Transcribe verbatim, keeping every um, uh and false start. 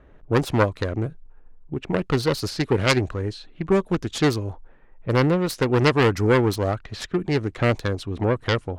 One small cabinet, which might possess a secret hiding place, he broke with the chisel, and I noticed that whenever a drawer was locked, his scrutiny of the contents was more careful.